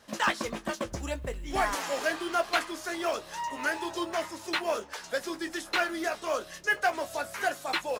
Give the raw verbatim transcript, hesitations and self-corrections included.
Estás imitando por empelhar. Correndo na paz do Senhor, comendo do nosso suor. Vês o desespero e a dor, nem tá-me a fazer favor.